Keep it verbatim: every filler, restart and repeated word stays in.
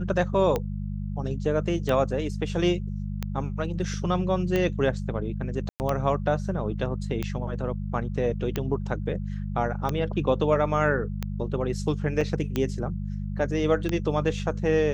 এটা দেখো, অনেক জায়গাতেই যাওয়া যায়। স্পেশালি আমরা কিন্তু সুনামগঞ্জে ঘুরে আসতে পারি। এখানে যে টাওয়ার হাওরটা আছে না, ওইটা হচ্ছে এই সময় ধরো পানিতে টইটুম্বুর থাকবে। আর আমি আর কি গতবার আমার বলতে পারি স্কুল ফ্রেন্ডদের সাথে গিয়েছিলাম, কাজে এবার যদি তোমাদের সাথে